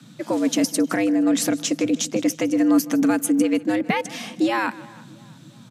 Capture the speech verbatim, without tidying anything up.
части Украины ноль сорок четыре четыреста девяносто двадцать девять ноль пять. Я